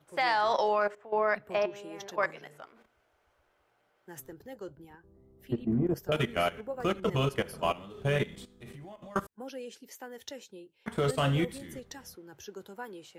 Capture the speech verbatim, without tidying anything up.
cell or for an organism. Następnego dnia Filip postanowił spróbować Może jeśli wstanę wcześniej, będę miał więcej czasu na przygotowanie się